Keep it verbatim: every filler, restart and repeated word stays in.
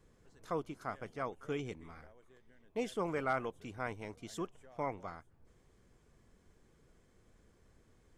เท่าที่ข้าพเจ้าเคยเห็นมาในช่วงเวลาลบที่ร้ายแรงที่สุดห้องว่า